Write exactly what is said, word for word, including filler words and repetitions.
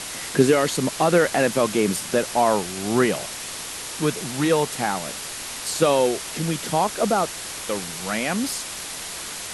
because there are some other N F L games that are real, with real talent. So can we talk about the Rams?